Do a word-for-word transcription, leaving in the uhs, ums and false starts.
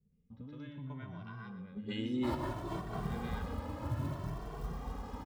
Tudo em comemorar, né, E